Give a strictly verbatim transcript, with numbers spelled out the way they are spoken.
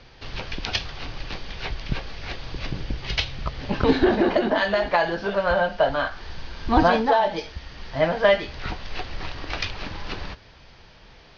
なんか薄くなったな。マッサージ。はい、マッサージ。